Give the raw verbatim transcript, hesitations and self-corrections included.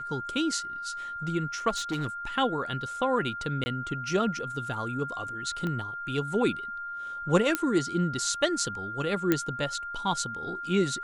cases, the entrusting of power and authority to men to judge of the value of others cannot be avoided. Whatever is indispensable, whatever is the best possible, is